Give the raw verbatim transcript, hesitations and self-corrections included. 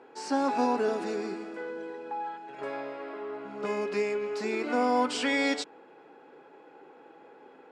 Zaboraví, nudím ti noči.